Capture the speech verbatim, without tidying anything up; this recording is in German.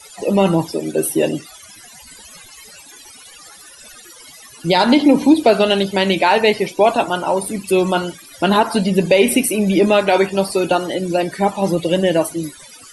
Immer noch so ein bisschen. Ja, nicht nur Fußball, sondern ich meine, egal welche Sportart man ausübt, so man man hat so diese Basics irgendwie immer, glaube ich, noch so dann in seinem Körper so drinne, dass ein